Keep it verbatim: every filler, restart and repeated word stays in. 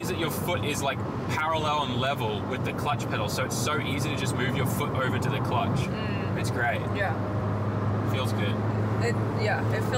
is that your foot is like parallel and level with the clutch pedal, so it's so easy to just move your foot over to the clutch. Mm. It's great. Yeah. Feels good. It, yeah, it feels